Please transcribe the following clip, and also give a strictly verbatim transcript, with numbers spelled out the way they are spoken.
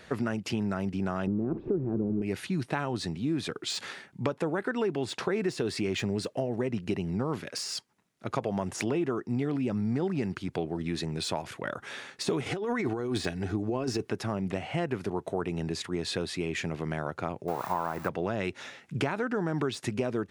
Of nineteen ninety-nine, Napster had only a few thousand users, but the record label's trade association was already getting nervous. A couple months later, nearly a million people were using the software. So Hillary Rosen, who was at the time the head of the Recording Industry Association of America, or R I A A, gathered her members together